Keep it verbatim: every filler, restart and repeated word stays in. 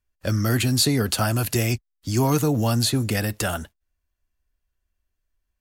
Emergency or time of day, you're the ones who get it done.